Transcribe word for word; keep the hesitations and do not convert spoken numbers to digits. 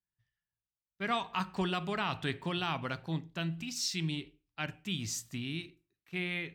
Però ha collaborato e collabora con tantissimi artisti che